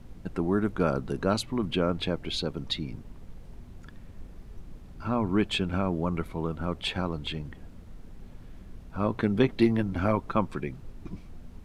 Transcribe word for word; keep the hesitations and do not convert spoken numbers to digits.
at the Word of God, the Gospel of John, chapter seventeen. How rich and how wonderful and how challenging, how convicting and how comforting.